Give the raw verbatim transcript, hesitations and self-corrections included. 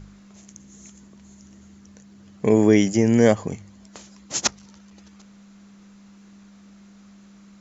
выйди нахуй